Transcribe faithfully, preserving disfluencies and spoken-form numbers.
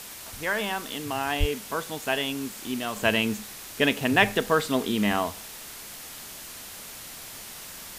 Here I am in my personal settings, email settings. Gonna connect to personal email.